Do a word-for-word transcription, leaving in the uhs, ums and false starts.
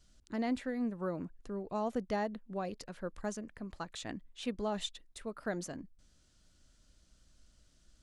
On entering the room, through all the dead white of her present complexion, she blushed to a crimson.